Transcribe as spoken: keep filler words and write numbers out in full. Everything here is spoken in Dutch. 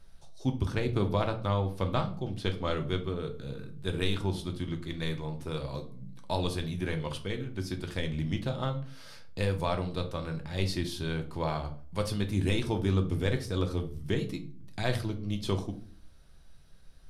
goed begrepen waar dat nou vandaan komt, zeg maar. We hebben uh, de regels natuurlijk in Nederland, uh, alles en iedereen mag spelen. Er zitten geen limieten aan. En waarom dat dan een eis is uh, qua wat ze met die regel willen bewerkstelligen, weet ik eigenlijk niet zo goed.